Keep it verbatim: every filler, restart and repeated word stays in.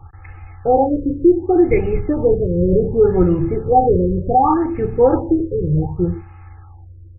Erano più piccoli degli sodozonieri più evoluti e avevano crani più corti e noti.